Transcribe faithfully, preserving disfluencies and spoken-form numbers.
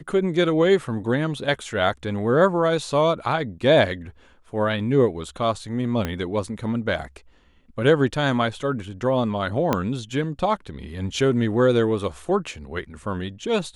I couldn't get away from Graham's extract, and wherever I saw it I gagged, for I knew it was costing me money that wasn't coming back. But every time I started to draw on my horns, Jim talked to me and showed me where there was a fortune waiting for me just